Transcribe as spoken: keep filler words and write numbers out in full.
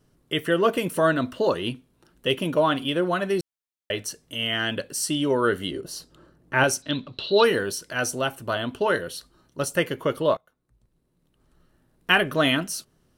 If you're looking for an employee, they can go on either one of these sites and see your reviews as employers as left by employers. Let's take a quick look. At a glance,